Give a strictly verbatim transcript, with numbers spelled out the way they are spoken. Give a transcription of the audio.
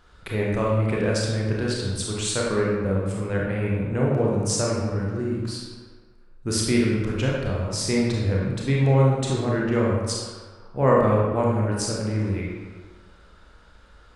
Kane thought he could estimate the distance which separated them from their aim no more than seven hundred leagues. The speed of the projectile seemed to him to be more than two hundred yards, or about one hundred seventy li.